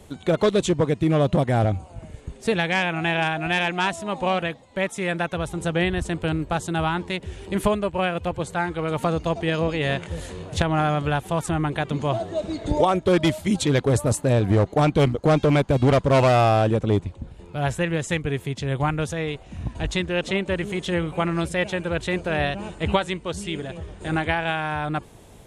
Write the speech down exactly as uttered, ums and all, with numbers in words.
Raccontaci un pochettino la tua gara. Sì, la gara non era, non era il massimo, però dai pezzi è andata abbastanza bene, sempre un passo in avanti. In fondo però ero troppo stanco perché ho fatto troppi errori e diciamo la, la forza mi è mancata un po'. Quanto è difficile questa Stelvio? Quanto, quanto mette a dura prova gli atleti? La Stelvio è sempre difficile, quando sei al cento per cento è difficile, quando non sei al cento per cento è, è quasi impossibile. È una gara, una